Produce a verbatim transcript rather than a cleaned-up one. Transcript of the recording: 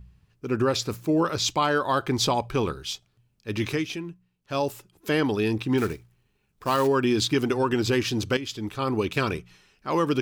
that address the four Aspire Arkansas pillars: education, health, family, and community. Priority is given to organizations based in Conway County. However, the